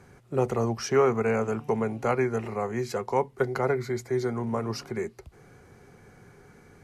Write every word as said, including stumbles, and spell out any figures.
La traducció hebrea del comentari del rabí Jacob encara existeix en un manuscrit.